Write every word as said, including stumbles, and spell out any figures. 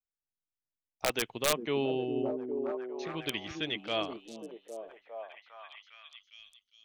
다들 고등학교 친구들이 있으니까